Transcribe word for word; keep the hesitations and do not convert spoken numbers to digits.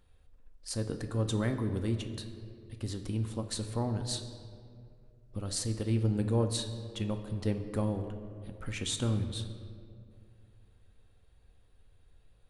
said that the gods are angry with Egypt because of the influx of foreigners. But I see that even the gods do not condemn gold and precious stones.